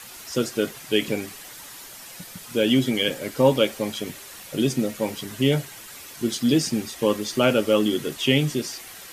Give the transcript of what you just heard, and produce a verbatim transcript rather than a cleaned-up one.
such that they can they're using a, a callback function, a listener function here, which listens for the slider value that changes